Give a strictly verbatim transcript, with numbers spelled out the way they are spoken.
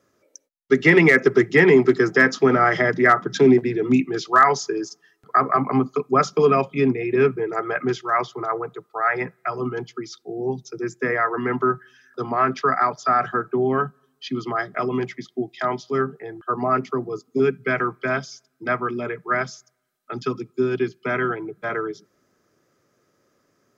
beginning at the beginning, because that's when I had the opportunity to meet Miz Rouse's. I'm, I'm a West Philadelphia native, and I met Miz Rouse when I went to Bryant Elementary School. To this day, I remember the mantra outside her door. She was my elementary school counselor, and her mantra was good, better, best. Never let it rest until the good is better and the better is